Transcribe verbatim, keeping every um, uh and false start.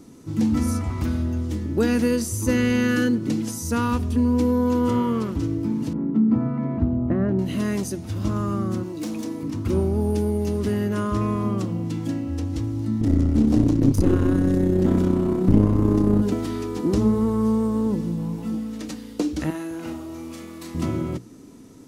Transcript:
where the sand is soft and warm and hangs upon your golden arm. And I want more.